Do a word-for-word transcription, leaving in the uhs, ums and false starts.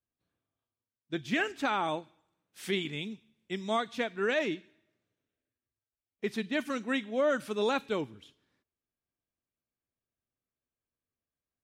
The Gentile feeding in Mark chapter eight, it's a different Greek word for the leftovers.